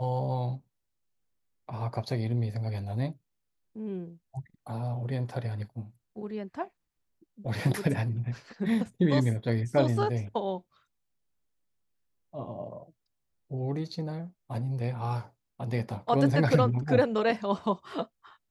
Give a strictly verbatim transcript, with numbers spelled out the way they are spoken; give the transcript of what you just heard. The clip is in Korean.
어, 아, 갑자기 이름이 생각이 안 나네. 음, 아, 오리엔탈이 아니고, 오리엔탈? 오리엔탈이 뭐지? 아닌데. 팀 이름이 소스? 갑자기 소스? 헷갈리는데, 어, 어, 오리지널? 아닌데, 아, 안 되겠다. 그건 어쨌든 생각이 안 그런, 나고, 그런 노래. 어,